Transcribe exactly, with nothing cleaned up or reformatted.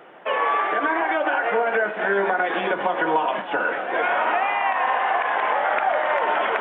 And then I go back to my dressing room and I eat a fucking lobster.